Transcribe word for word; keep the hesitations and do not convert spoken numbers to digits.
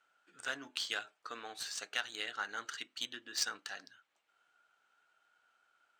Vanoukia commence sa carrière à l'Intrépide de Sainte-Anne.